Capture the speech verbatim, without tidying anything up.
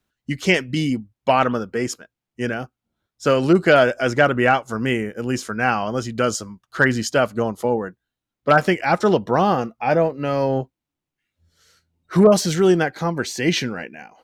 you can't be bottom of the basement, you know? So Luka has got to be out for me, at least for now, unless he does some crazy stuff going forward. But I think after LeBron, I don't know who else is really in that conversation right now.